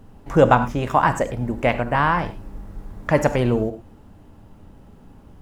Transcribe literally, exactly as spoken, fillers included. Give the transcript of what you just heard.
เผื่อบางทีเขาอาจจะเอ็นดูแกก็ได้ใครจะไปรู้